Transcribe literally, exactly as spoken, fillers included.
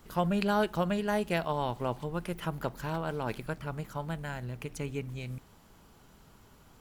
เขาไม่เล่าเขาไม่ไล่แกออกหรอกเพราะว่าแกทำกับข้าวอร่อยแกก็ทำให้เขามานานแล้วแกใจเย็น